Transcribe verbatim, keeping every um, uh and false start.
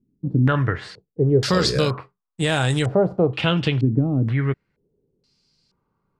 the numbers. In your first oh, yeah. book, yeah, in your first book, Counting to God, you